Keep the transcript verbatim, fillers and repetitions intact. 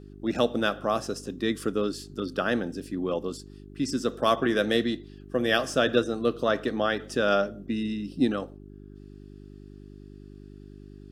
we help in that process to dig for those those diamonds, if you will, those pieces of property that maybe from the outside doesn't look like it might uh, be, you know,